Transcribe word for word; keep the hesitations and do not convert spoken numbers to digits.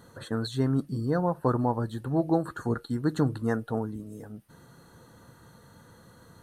Podniosła się z ziemi i jęła formować długą w czwórki wyciągniętą linię.